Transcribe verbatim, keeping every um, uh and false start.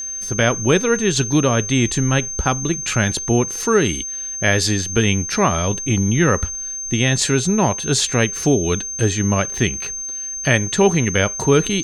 It's about whether it is a good idea to make public transport free, as is being trialled in Europe. The answer is not as straightforward as you might think. And talking about quirky,